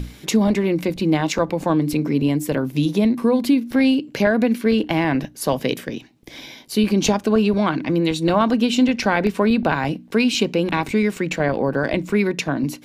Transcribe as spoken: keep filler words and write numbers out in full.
two hundred fifty natural performance ingredients that are vegan, cruelty-free, paraben-free, and sulfate-free. So you can shop the way you want. I mean, there's no obligation to try before you buy, free shipping after your free trial order, and free returns.